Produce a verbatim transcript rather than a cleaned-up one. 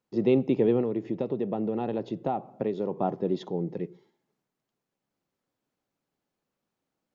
residenti che avevano rifiutato di abbandonare la città presero parte agli scontri.